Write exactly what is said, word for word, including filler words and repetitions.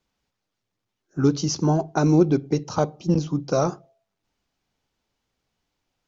Lotissement Hameau de Petra Pinzuta,